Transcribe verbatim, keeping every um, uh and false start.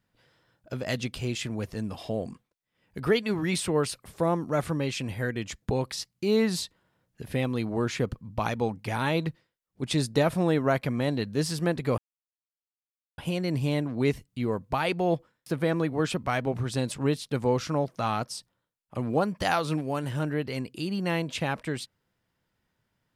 of education within the home. A great new resource from Reformation Heritage Books is the Family Worship Bible Guide, which is definitely recommended. This is meant to go hand in hand with your Bible. The Family Worship Bible presents rich devotional thoughts on one thousand one hundred eighty-nine chapters